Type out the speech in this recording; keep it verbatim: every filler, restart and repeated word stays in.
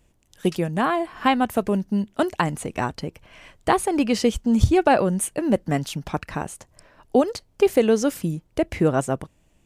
Regional, heimatverbunden und einzigartig. Das sind die Geschichten hier bei uns im Mitmenschen-Podcast. Und die Philosophie der Pyraser.